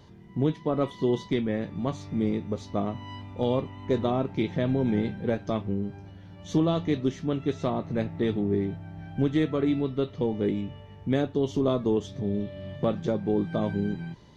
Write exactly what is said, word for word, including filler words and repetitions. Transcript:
मुझ पर अफसोस के मैं मस्क में बसता और केदार के खैमों में रहता हूँ, सुलह के दुश्मन के साथ रहते हुए। मुझे बड़ी मुद्दत हो गई, मैं तो सुलह दोस्त हूँ, पर जब बोलता हूँ